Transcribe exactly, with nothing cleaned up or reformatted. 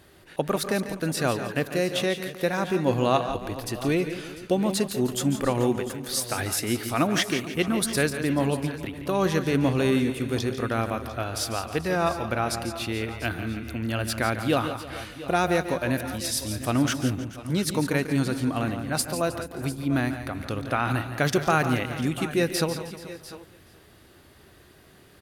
obrovském potenciálu NFTček, která by mohla, opět cituji, pomoci tvůrcům prohloubit vztahy s jejich fanoušky. Jednou z cest by mohlo být prý to, že by mohli youtubeři prodávat uh, svá videa, obrázky či uh, umělecká díla. Právě jako N F T se svým fanouškům. Nic konkrétního zatím ale není na stole, tak uvidíme, kam to dotáhne. Každopádně YouTube je cel...